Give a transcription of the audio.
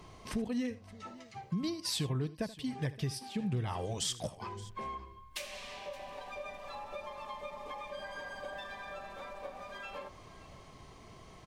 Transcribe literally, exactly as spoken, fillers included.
Fourier mit sur le tapis la question de la Rose-Croix.